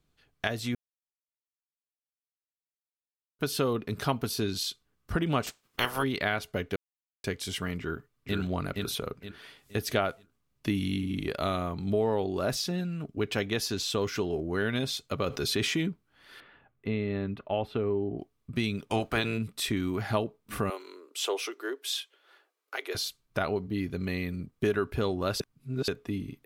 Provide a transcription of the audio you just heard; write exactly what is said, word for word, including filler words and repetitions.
as you episode encompasses pretty much every aspect of Texas Ranger in one episode. In, in, it's got the uh, moral lesson, which I guess is social awareness about this issue, and also being open to help from social groups. I guess that would be the main bitter pill lesson, that the